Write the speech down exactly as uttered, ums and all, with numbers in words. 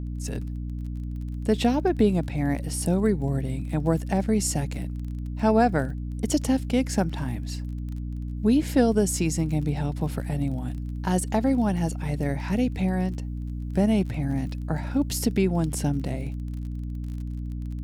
said, "The job of being a parent is so rewarding and worth every second. However, it's a tough gig sometimes. We feel this season can be helpful for anyone, as everyone has either had a parent, been a parent, or hopes to be one someday.